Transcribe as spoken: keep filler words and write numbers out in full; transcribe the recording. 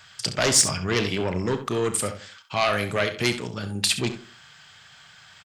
the baseline, really. You want to look good for hiring great people, and we